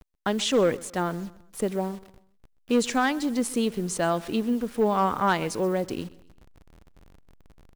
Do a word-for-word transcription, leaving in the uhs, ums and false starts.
I'm sure it's done, said Ralph. He is trying to deceive himself even before our eyes already.